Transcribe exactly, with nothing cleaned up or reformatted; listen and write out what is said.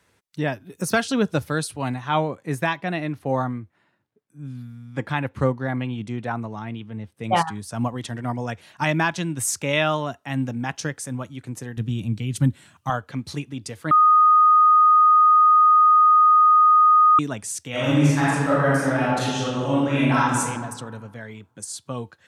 Yeah, especially with the first one, how is that going to inform the kind of programming you do down the line, even if things yeah. do somewhat return to normal? Like, I imagine the scale and the metrics and what you consider to be engagement are completely different. Like scaling these kinds of programs that are now digital only and not the same as sort of a very bespoke